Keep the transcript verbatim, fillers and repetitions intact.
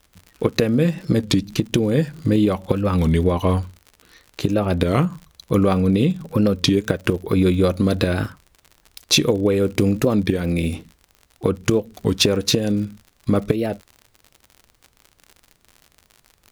Oteme me tic ki tunge me yoko lwango-ni woko. Ki loka do, olwango-ni onongo tye ka tuk oyot mada. Ci oweyo tung twon dyang-ngi otuk ocito cen ma pe yat.